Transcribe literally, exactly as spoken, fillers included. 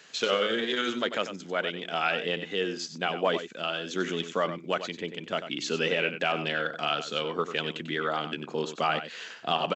So it was my cousin's wedding, uh, and his now wife uh, is originally from Lexington, Kentucky. So they had it down there uh, so her family could be around and close by. Uh, but